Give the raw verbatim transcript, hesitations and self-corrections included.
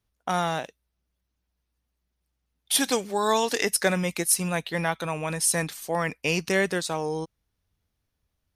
uh to the world, it's gonna make it seem like you're not gonna wanna send foreign aid there. There's a l